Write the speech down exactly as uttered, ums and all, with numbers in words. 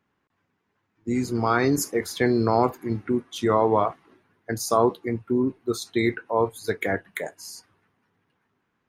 These mines extend north into Chihuahua and south into the state of Zacatecas.